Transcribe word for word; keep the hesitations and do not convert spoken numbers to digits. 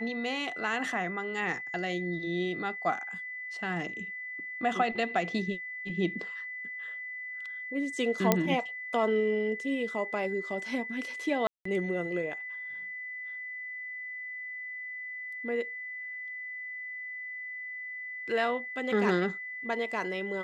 อนิเมะร้านขายมังงะอะไรอย่างนี้มากกว่า ใช่ ไม่ค่อยได้ไปที่ฮิตฮิตนี่จริงๆ อืเขาอหืแทอบตอนที่เขาไปคือเขาแทบไม่ได้เที่ยวในเมืองเลยอะไม่ได้แล้วบรรยากาศอือหือบรรยากาศในเมือง